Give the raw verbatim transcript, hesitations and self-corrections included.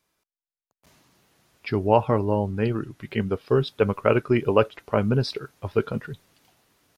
Jawaharlal Nehru became the first democratically elected Prime Minister of the country.